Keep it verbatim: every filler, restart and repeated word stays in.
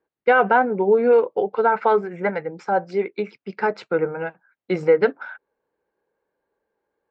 Ya, ben Doğu'yu o kadar fazla izlemedim. Sadece ilk birkaç bölümünü izledim.